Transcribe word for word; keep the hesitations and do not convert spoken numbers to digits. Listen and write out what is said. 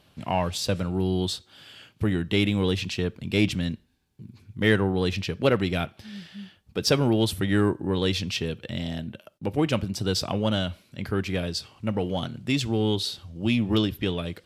our seven rules for your dating relationship, engagement, marital relationship, whatever you got. Mm-hmm. But seven rules for your relationship. And before we jump into this, I want to encourage you guys. Number one, these rules we really feel like